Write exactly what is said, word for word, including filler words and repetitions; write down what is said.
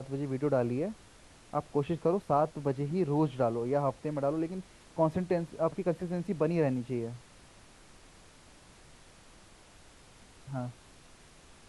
सात बजे वीडियो डाली है, आप कोशिश करो सात बजे ही रोज़ डालो या हफ्ते में डालो, लेकिन कॉन्सिस्टेंसी आपकी कंसिस्टेंसी बनी रहनी चाहिए। हाँ